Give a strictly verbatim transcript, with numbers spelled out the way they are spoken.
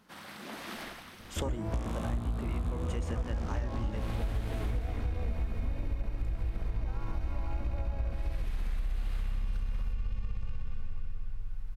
Sorry, but I need to inform Jason that I am late.